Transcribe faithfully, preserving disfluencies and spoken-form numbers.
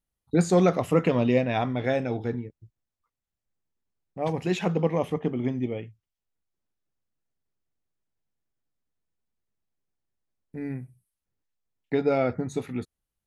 لسه اقول لك افريقيا مليانه يا عم، غانا وغينيا. اه، ما تلاقيش حد بره افريقيا بالغين دي باين. امم كده اتنين صفر لسه.